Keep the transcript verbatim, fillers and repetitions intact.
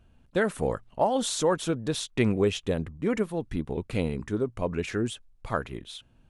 Therefore, all sorts of distinguished and beautiful people came to the publishers' parties.